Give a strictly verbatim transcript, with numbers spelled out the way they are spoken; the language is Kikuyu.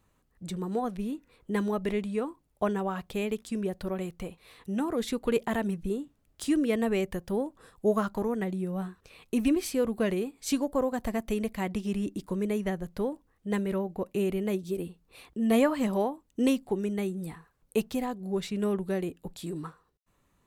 Jumamothi na mwambĩrĩrio ona wa kerĩ kiumia tũrorete. No rũciũ kũrĩ Aramithi kiumia na wetatũ gũgakorwo na riũa. Ithimi cia ũrugarĩ cigũkorwo gatagatĩ-inĩ ka digiri ikũmi na ithathatũ na mĩrongo ĩrĩ na igĩrĩ. Nayo heho nĩ ikũmi na inya. Ĩkĩra nguo cina ũrugarĩ ũkiuma.